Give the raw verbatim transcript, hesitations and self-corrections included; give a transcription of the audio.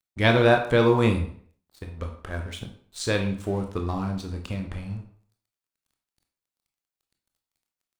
"Gather that fellow in," said Buck Patterson, setting forth the lines of the campaign.